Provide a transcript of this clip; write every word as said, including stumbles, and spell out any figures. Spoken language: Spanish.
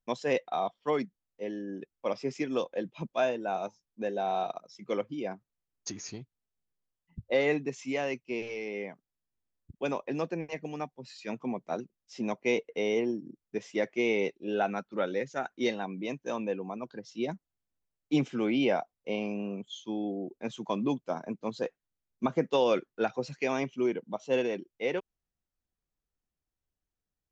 no sé, a Freud, el, por así decirlo, el papá de la, de la psicología. Sí, sí. Él decía de que, bueno, él no tenía como una posición como tal, sino que él decía que la naturaleza y el ambiente donde el humano crecía influía en su, en su conducta. Entonces, más que todo, las cosas que van a influir va a ser el héroe